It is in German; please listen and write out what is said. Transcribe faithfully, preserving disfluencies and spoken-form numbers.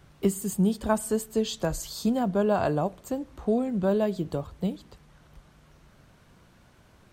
Ist es nicht rassistisch, dass China-Böller erlaubt sind, Polen-Böller jedoch nicht?